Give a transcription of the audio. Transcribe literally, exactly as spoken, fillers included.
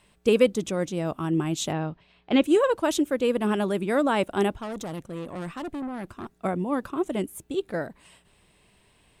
David DiGiorgio on my show. And if you have a question for David on how to live your life unapologetically or how to be more or more confident speaker,